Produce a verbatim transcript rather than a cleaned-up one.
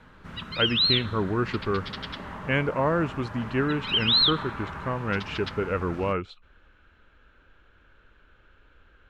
I became her worshipper, and ours was the dearest and perfectest comradeship that ever was.